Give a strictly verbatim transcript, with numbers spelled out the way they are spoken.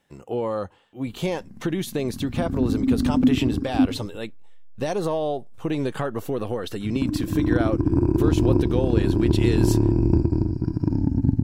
or we can't produce things through capitalism because competition is bad or something. Like, that is all putting the cart before the horse, that you need to figure out first what the goal is, which is